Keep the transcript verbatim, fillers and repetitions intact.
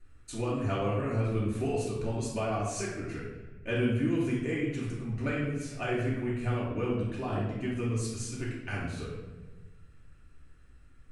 This one, however, has been forced upon us by our secretary, and in view of the age of the complainants, I think we cannot well decline to give them a specific answer.